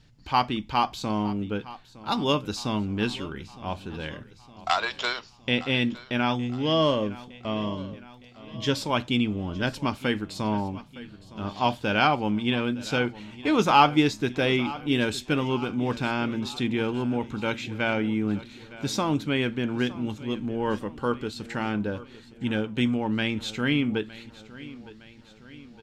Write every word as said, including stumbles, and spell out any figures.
poppy pop song, but I love the song Misery off of there. I do too. And and, and I love um, Just Like Anyone. That's my favorite song uh, off that album. You know, and so it was obvious that they, you know, spent a little bit more time in the studio, a little more production value, and the songs may have been written with a little more of a purpose of trying to, you know, be more mainstream. But